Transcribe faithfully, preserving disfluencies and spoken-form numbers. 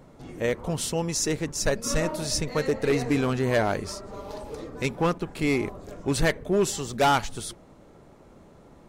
é, consome cerca de setecentos e cinquenta e três bilhões de reais, enquanto que os recursos gastos